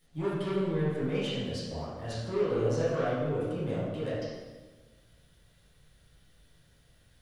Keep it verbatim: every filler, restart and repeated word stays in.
You have given your information, Miss Bond, as clearly as ever I knew a female give it.